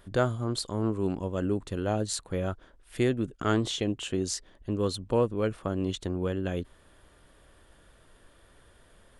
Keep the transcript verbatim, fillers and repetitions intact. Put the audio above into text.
Durham's own room overlooked a large square filled with ancient trees and was both well furnished and well lighted.